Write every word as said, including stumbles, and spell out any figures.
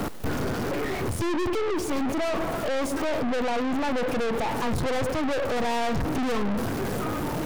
Se ubica en el centro-este de la isla de Creta, al sureste de Heraclión.